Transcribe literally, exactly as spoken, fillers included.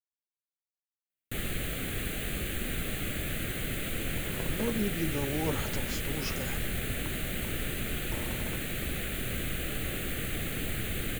Водный приговор, толстушка.